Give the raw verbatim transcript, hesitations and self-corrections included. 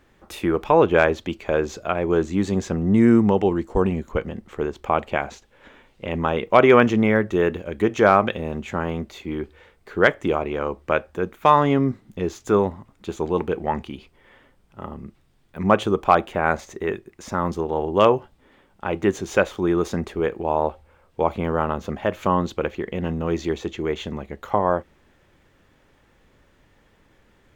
to apologize because I was using some new mobile recording equipment for this podcast. And my audio engineer did a good job in trying to correct the audio, but the volume is still just a little bit wonky. Um, and much of the podcast, it sounds a little low. I did successfully listen to it while walking around on some headphones, but if you're in a noisier situation like a car,